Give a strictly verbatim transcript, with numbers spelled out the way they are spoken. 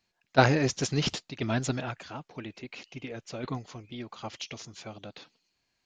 Daher ist es nicht die Gemeinsame Agrarpolitik, die die Erzeugung von Biokraftstoffen fördert.